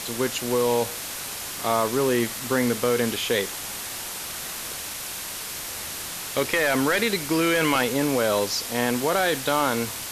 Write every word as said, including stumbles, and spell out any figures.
which will uh, really bring the boat into shape. Okay, I'm ready to glue in my inwales, and what I've done